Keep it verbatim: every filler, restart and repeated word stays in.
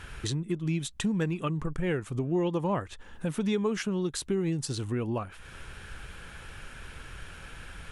It leaves too many unprepared for the world of art and for the emotional experiences of real life.